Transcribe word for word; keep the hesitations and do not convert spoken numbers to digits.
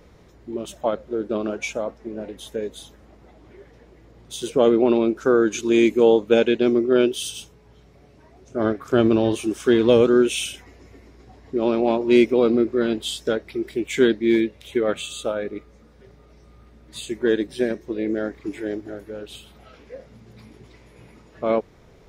the most popular donut shop in the United States. This is why we want to encourage legal, vetted immigrants, aren't criminals and freeloaders. We only want legal immigrants that can contribute to our society. This is a great example of the American dream here, guys. Uh,